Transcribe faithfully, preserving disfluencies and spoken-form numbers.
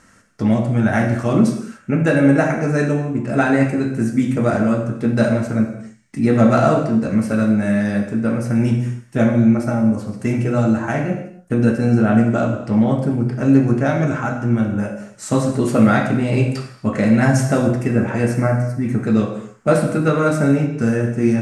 الطماطم العادي خالص. نبدأ نعمل لها حاجة زي اللي هو بيتقال عليها كده التسبيكة بقى، لو انت بتبدأ مثلا تجيبها بقى وتبدأ مثلا آه، تبدأ مثلا ايه، تعمل مثلا بصلتين كده ولا حاجة، تبدأ تنزل عليهم بقى بالطماطم وتقلب وتعمل لحد ما الصلصة توصل معاك ان هي ايه، وكأنها استوت كده بحاجة اسمها تسبيكة كده. بس بتبدأ بقى مثلا ايه ت- ت-